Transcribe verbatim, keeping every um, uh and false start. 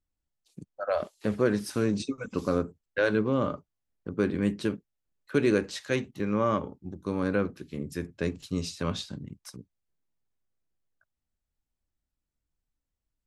だからやっぱりそういうジムとかであれば、やっぱりめっちゃ距離が近いっていうのは僕も選ぶときに絶対気にしてましたね、いつも。